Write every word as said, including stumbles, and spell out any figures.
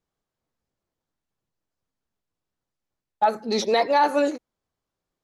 Also, die Schnecken hast du nicht.